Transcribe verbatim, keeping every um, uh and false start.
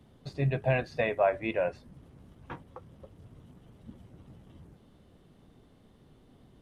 Independence Day by Vitas.